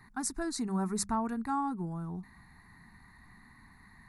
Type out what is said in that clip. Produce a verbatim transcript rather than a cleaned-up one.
I suppose you know every spout and gargoyle.